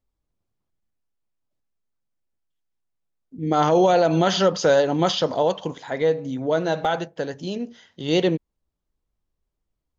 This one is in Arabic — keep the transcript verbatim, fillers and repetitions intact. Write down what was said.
ما هو لما اشرب س... لما اشرب او ادخل في الحاجات دي وانا بعد ال تلاتين غير